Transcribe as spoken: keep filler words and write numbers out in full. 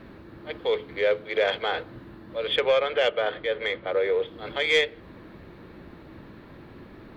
و کحلی بیرحمت. بارش باران در برخی از محورهای استان‌های